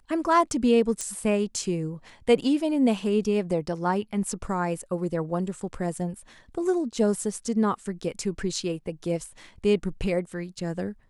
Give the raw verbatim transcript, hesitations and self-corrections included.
I'm glad to be able to say, too, that even in the heyday of their delight and surprise over their wonderful presents, the little Josephs did not forget to appreciate the gifts they had prepared for each other.